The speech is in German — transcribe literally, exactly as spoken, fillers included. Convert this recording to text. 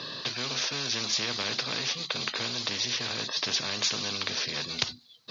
Würfe sind sehr weitreichend und können die Sicherheit des Einzelnen gefährden.